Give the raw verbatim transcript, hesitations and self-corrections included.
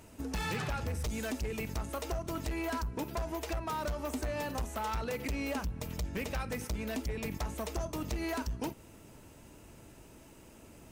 Em cada esquina que ele passa todo dia, o povo camarão, você é nossa alegria. Em cada esquina que ele passa todo dia, o